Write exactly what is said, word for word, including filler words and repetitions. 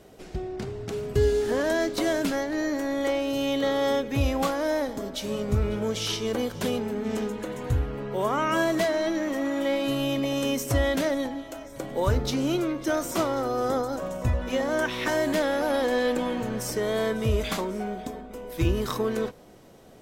هاجم الليل بوجه مشرق وعلى الليل سنى الوجه انتصر يا حنان سامح في خلق